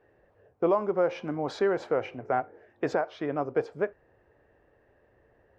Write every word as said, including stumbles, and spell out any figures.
The longer version, the more serious version of that, is actually another bit of it.